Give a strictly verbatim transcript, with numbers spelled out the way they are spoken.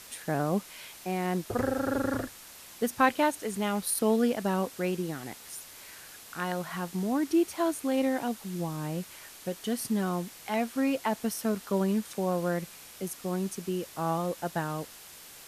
intro. And brrr, this podcast is now solely about radionics. I'll have more details later of why, but just know every episode going forward is going to be all about